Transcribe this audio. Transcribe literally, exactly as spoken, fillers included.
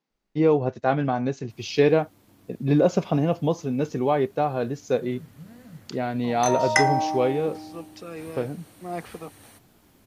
وهتتعامل مع الناس اللي في الشارع. للأسف إحنا هنا في مصر الناس الوعي بتاعها لسه إيه، يعني على ماشي. قدّهم شوية. بالظبط، ايوه ايوه، فاهم؟ معاك في ده.